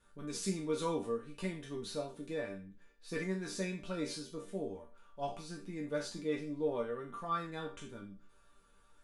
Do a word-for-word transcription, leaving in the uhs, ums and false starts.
When the scene was over, he came to himself again, sitting in the same place as before, opposite the investigating lawyer, and crying out to them,